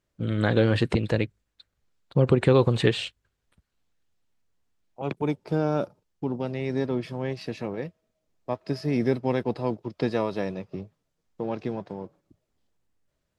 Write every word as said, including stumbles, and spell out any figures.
উম, আগামী মাসের তিন তারিখ। তোমার পরীক্ষা কখন শেষ? আমার পরীক্ষা কুরবানি ঈদের ওই সময় শেষ হবে। ভাবতেছি ঈদের পরে কোথাও ঘুরতে যাওয়া যায় নাকি। তোমার কি মতামত?